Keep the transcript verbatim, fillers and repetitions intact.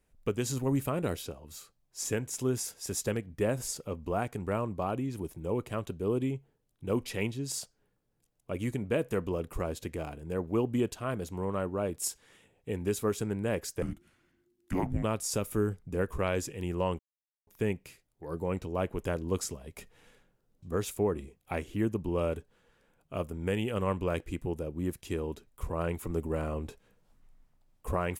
But this is where we find ourselves. Senseless, systemic deaths of black and brown bodies with no accountability, no changes. Like, you can bet their blood cries to God, and there will be a time, as Moroni writes in this verse and the next, that God will not suffer their cries any longer. I think we're going to like what that looks like. Verse forty, I hear the blood of the many unarmed black people that we have killed crying from the ground, crying